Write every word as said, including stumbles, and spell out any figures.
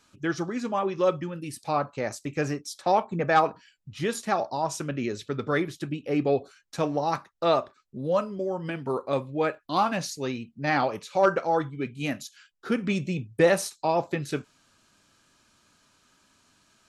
There's a reason why we love doing these podcasts, because it's talking about just how awesome it is for the Braves to be able to lock up one more member of what, honestly, now it's hard to argue against, could be the best offensive